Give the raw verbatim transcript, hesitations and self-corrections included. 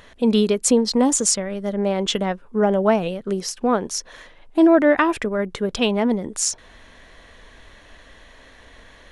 Indeed, it seems necessary that a man should have run away at least once, in order afterward to attain eminence.